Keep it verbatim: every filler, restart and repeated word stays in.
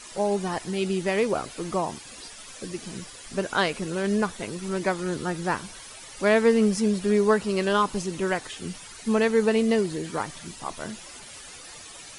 All that may be very well for goblins, said the king, but I can learn nothing from a government like that, where everything seems to be working in an opposite direction from what everybody knows is right and proper.